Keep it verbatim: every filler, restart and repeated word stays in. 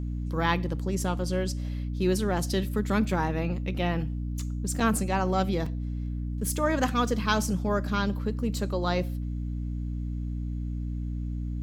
bragged to the police officers he was arrested for drunk driving. Again, Wisconsin, gotta love you. The story of the haunted house in Horicon quickly took a life